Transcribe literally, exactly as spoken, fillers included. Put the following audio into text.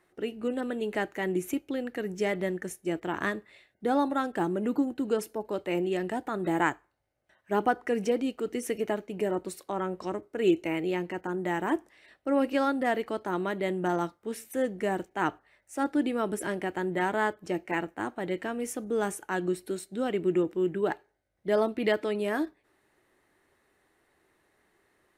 P R I guna meningkatkan disiplin kerja dan kesejahteraan dalam rangka mendukung tugas pokok T N I Angkatan Darat. Rapat kerja diikuti sekitar tiga ratus orang Korpri T N I Angkatan Darat, perwakilan dari Kotama dan Balakpus Segartap satu di Mabes Angkatan Darat, Jakarta pada Kamis sebelas Agustus dua ribu dua puluh dua. Dalam pidatonya,